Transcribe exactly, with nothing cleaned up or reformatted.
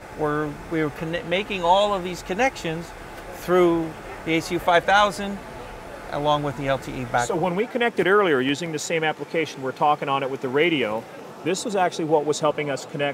We're, we were making all of these connections through the A C U five thousand along with the L T E back. So when we connected earlier using the same application, we're talking on it with the radio, this was actually what was helping us connect